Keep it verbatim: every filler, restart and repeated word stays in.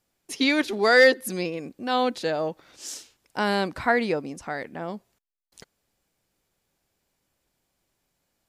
huge words mean? No, Joe. Um, cardio means heart, no?